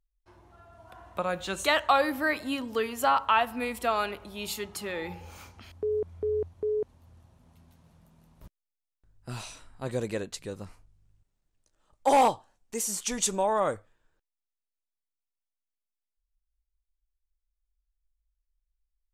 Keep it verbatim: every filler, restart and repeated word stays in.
But I just... Get over it, you loser. I've moved on. You should too. I gotta get it together. Oh! This is due tomorrow!